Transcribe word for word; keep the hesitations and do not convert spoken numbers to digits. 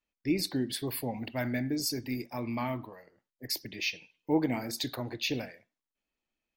These groups were formed by members of the Almagro expedition, organized to conquer Chile.